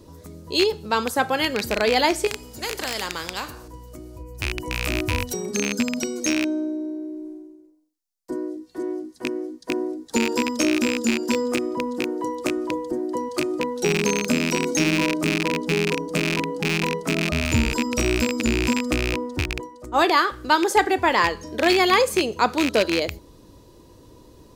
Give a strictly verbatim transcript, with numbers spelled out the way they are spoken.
Y vamos a poner nuestro royal icing dentro de la manga. Ahora vamos a preparar royal icing a punto diez.